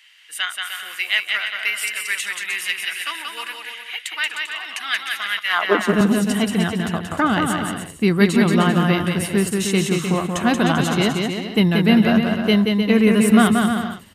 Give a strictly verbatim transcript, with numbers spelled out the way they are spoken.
Is that for the Best Original Music in a Film Award? Had to wait a long time to find out which film was taken up the top prize. The original live event was first scheduled for October last year, then November, then earlier this month.